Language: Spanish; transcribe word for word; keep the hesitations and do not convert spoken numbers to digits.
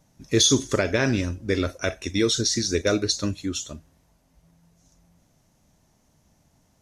Es sufragánea de la Arquidiócesis de Galveston-Houston.